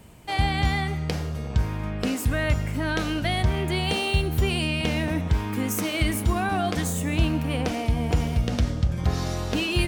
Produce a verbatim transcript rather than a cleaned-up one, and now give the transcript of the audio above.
He's recommending fear, 'cause his world is shrinking. He